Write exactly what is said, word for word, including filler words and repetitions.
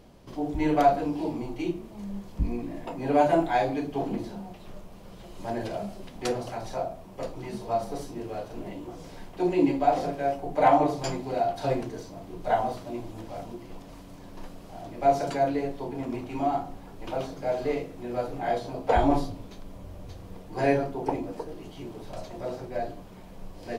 उपनिर्वाचनको मिति निर्वाचन आयोगले तोक्नेछ भनेर व्यवस्था छ प्रतिनिधि सभा सदस्य निर्वाचन ऐनमा। त्यो पनि नेपाल सरकारको परामर्श भन्ने कुरा छैन त्यसमा, त्यो परामर्श पनि हुनुपर्ने थियो। नेपाल सरकारले तोक्ने मितिमा नेपाल सरकारले निर्वाचन आयोगसँग परामर्श गरेर तोक्ने भनेर लेखिएको छ। नेपाल सरकारलाई